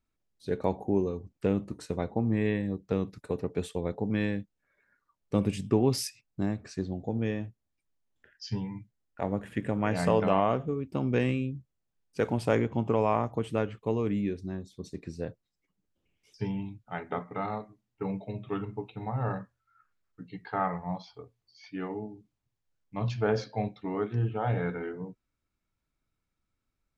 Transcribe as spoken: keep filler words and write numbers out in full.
Você calcula o tanto que você vai comer, o tanto que a outra pessoa vai comer, o tanto de doce, né, que vocês vão comer. Sim. Acaba que fica É, mais aí dá. saudável e também você consegue controlar a quantidade de calorias, né, se você quiser. Sim, aí dá pra ter um controle um pouquinho maior. Porque, cara, nossa, se eu não tivesse controle, já era. Eu